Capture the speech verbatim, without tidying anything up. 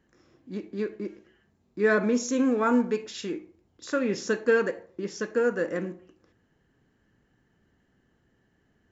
you you you you are missing one big sheep, so you circle the you circle the em~